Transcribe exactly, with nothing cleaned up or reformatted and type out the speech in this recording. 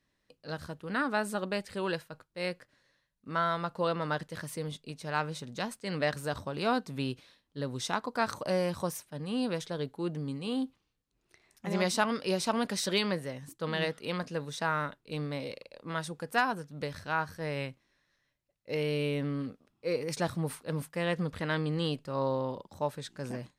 לחתונה, ואז הרבה התחילו לפקפק מה, מה קורה עם המערכת יחסים שלה ושל ג'סטין, ואיך זה יכול להיות, והיא לבושה כל כך אה, חושפני, ויש לה ריקוד מיני, אז הם ישר, ישר מקשרים את זה. זאת אומרת, אם את לבושה עם אה, משהו קצר, אז את בהכרח, אה, אה, אה, יש לך מופ, מופקרת מבחינה מינית, או חופש כזה.